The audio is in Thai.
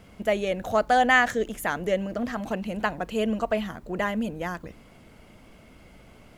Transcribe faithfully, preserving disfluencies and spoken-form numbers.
ใจเย็นควอเตอร์หน้าคืออีกสามเดือนมึงต้องทำคอนเทนต์ต่างประเทศมึงก็ไปหากูได้ไม่เห็นยากเลย